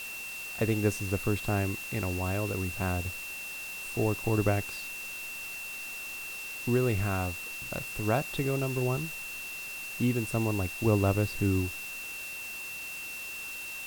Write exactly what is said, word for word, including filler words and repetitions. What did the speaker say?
I think this is the first time in a while that we've had four quarterbacks really have a threat to go number one. Even someone like Will Levis, who